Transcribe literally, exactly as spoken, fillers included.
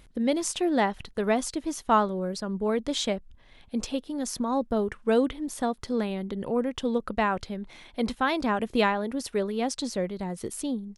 The minister left the rest of his followers on board the ship, and taking a small boat rowed himself to land in order to look about him and to find out if the island was really as deserted as it seemed.